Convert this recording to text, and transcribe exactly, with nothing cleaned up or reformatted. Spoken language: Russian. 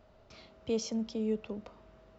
песенки ютуб